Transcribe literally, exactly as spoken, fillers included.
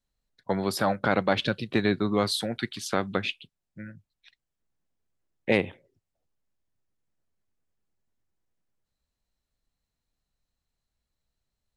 Como você é um cara bastante entendedor do assunto e que sabe bastante. Hum, É,